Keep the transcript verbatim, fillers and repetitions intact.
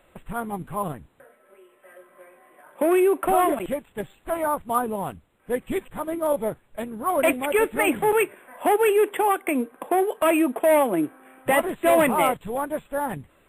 This time I'm calling. Who are you calling? Tell the kids to stay off my lawn. They keep coming over and ruining my Excuse me, who are, who are you talking? Who are you calling? That's doing this. What is so hard to understand?